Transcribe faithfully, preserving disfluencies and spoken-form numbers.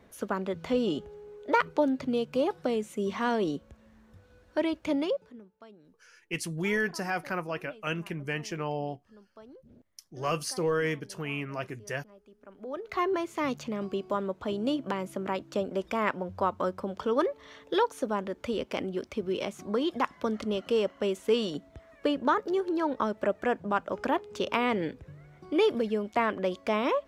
สวรรค์ที่ดักปนทเนเกไปสีเฮยริทเนพนมเปญ It's weird to have kind of like an unconventional love story between like a death bốn khaiไม่ใช่ชนามปีปอนมาเพย์นี่บานสำหรับเจนเดกาบังกอบเอยคมคลุ้นลูกสวรรค์ที่กันอยู่ทีวี เอส บี ดักปนทเนเกไปสีปีบอสยุยงเอยประพฤติบอดอกรัดเจอันนี่บยงตามเดกา